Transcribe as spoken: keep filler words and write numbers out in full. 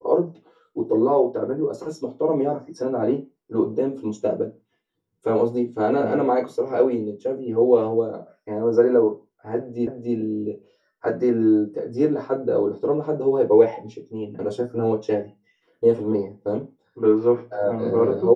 ارض وتطلعه وتعمل له اساس محترم يعرف يتسند عليه لقدام في المستقبل. فاهم قصدي؟ فانا انا معاك الصراحه قوي ان تشافي هو هو يعني هو زي لو هدي هدي ال... هدي التقدير لحد او الاحترام لحد هو هيبقى واحد مش اتنين. انا شايف ان هو تشافي مية في المية. فاهم؟ بالظبط. آه هو